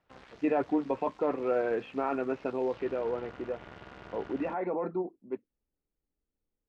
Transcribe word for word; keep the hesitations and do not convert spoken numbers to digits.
كتير اكون بفكر آه، اشمعنى مثلا هو كده وانا كده. ودي حاجه برضو